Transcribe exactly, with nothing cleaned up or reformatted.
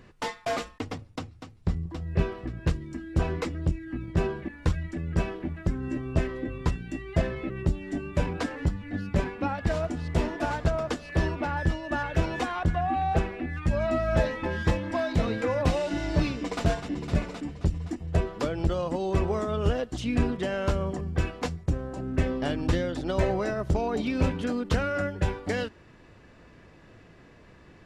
You down and there's nowhere for you to turn.